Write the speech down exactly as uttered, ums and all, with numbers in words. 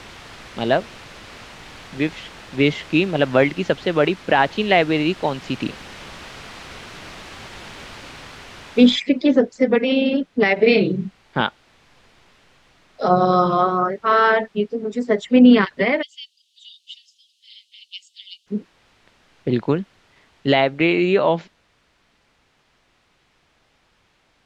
मतलब विश्व विश्व की मतलब वर्ल्ड की सबसे बड़ी प्राचीन लाइब्रेरी कौन सी थी? विश्व की सबसे बड़ी लाइब्रेरी। हाँ। आ, यार ये तो मुझे सच में नहीं आता है वैसे। मुझे ऑप्शंस दो, मैं guess कर लेती हूँ। बिल्कुल। Library of